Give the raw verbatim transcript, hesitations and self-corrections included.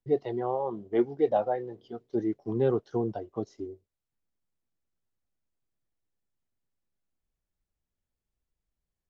그게 되면 외국에 나가 있는 기업들이 국내로 들어온다 이거지.